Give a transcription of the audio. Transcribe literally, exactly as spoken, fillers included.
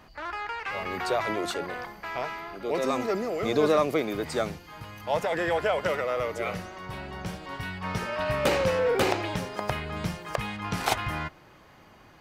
哇，你家很有钱呢。啊？你都在浪，你都在浪费你的姜。好，这样 OK， 我看，我看，我看，来来，我知道。